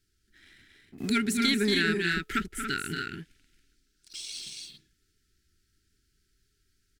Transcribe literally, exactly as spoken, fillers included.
Går det beskriva hur det är på plats där?